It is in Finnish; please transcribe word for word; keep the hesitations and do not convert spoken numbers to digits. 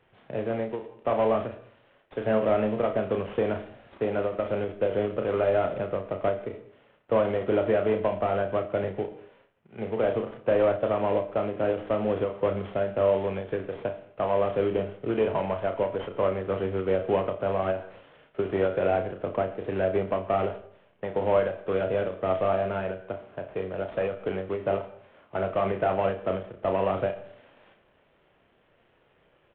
ei se niin kuin, tavallaan se, se seura on niin kuin rakentunut siinä, siinä tota, sen yhteisön ympärille ja, ja tota, kaikki toimii kyllä siellä vimpan päälle, että vaikka niin kuin, niin kuin resurssit ei ole ehkä samaa luokkaa mitä jossain muissa joukkoissa, missä niitä on ollut, niin silti se tavallaan se ydin, ydinhomma siellä kopissa toimii tosi hyvin, että huoltopelaa ja fysiot ja lääkärit on kaikki silleen vimpan päälle niin kuin hoidettu ja tiedottaa saa ja näin, että, että siinä mielessä ei ole kyllä niin kuin itsellä ainakaan mitään valittamista, että tavallaan se